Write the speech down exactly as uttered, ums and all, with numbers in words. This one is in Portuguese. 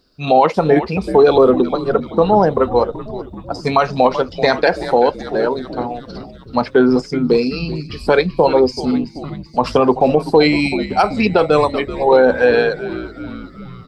Mostra meio quem foi a loira do banheiro, porque eu não lembro agora. Assim, mas mostra que tem até foto dela, então umas coisas assim bem diferentonas, assim, mostrando como foi a vida dela mesmo, é, é,